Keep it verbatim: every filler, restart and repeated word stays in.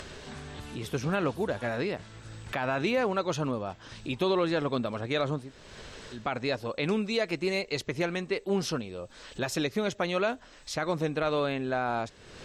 Y esto es una locura cada día. Cada día una cosa nueva. Y todos los días lo contamos. Aquí a las once... El partidazo, en un día que tiene especialmente un sonido. La selección española se ha concentrado en las